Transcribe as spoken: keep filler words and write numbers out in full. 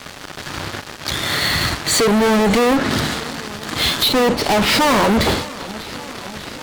So moreover, shapes are formed